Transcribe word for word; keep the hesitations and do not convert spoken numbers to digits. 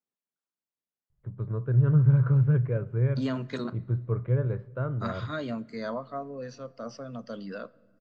que pues no tenían otra cosa que hacer Y aunque la, y pues porque era el estándar. ajá, y aunque ha bajado esa tasa de natalidad,